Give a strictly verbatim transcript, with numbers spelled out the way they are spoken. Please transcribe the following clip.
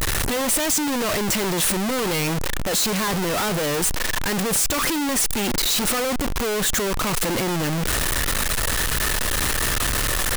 They were certainly not intended for mourning, but she had no others, and with stockingless feet she followed the poor straw coffin in them.